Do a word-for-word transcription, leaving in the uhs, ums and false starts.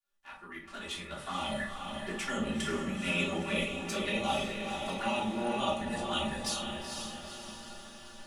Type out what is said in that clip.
After replenishing the fire, determined to remain awake until daylight, the lad rolled up in his blankets.